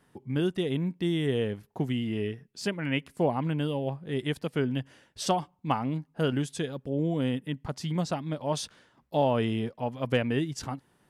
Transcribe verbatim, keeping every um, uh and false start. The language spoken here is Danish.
med derinde. Det øh, kunne vi øh, simpelthen ikke få armene ned over øh, efterfølgende. Så mange havde lyst til at bruge øh, et par timer sammen med os og, øh, og, og være med i trans.